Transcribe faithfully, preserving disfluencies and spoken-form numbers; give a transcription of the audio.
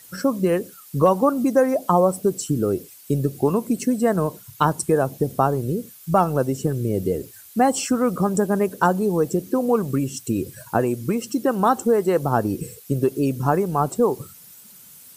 দর্শকদের গগন বিদারী আওয়াজ তো ছিলই, কিন্তু কোনো কিছুই যেন আটকে রাখতে পারেনি বাংলাদেশের মেয়েদের। ম্যাচ শুরুর ঘণ্টাখানেক আগে হয়েছে তুমুল বৃষ্টি, আর এই বৃষ্টিতে মাঠ হয়ে যায় ভারী, কিন্তু এই ভারী মাঠেও